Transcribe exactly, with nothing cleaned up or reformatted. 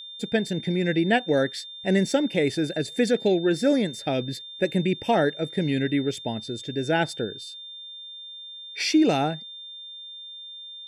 participants and community networks, and in some cases as physical resilience hubs that can be part of community responses to disasters. Sheila